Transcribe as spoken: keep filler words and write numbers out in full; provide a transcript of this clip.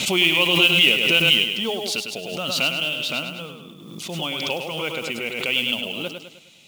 får ju vad då den heter, den heter ju Oddset-podden. Sen, sen får man ju ta från vecka till vecka innehållet.